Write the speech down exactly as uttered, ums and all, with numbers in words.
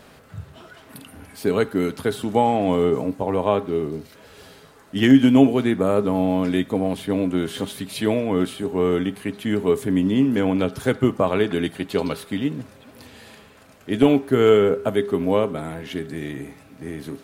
C'est vrai que très souvent, euh, on parlera de... Il y a eu de nombreux débats dans les conventions de science-fiction euh, sur euh, l'écriture féminine, mais on a très peu parlé de l'écriture masculine. Et donc, euh, avec moi, ben, j'ai des, des,